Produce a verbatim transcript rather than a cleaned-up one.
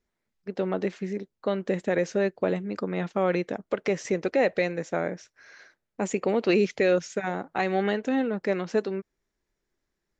Un poquito más difícil contestar eso de cuál es mi comida favorita, porque siento que depende, ¿sabes? Así como tú dijiste, o sea, hay momentos en los que, no sé, tú